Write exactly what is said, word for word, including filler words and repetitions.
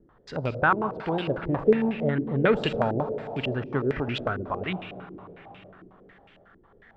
of a balanced blend of caffeine and inositol, which is a sugar produced by the body,